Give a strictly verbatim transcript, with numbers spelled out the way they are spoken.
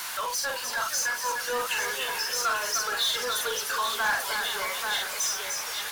Also conduct several field training exercises with Shiverfleet combat engineering missions.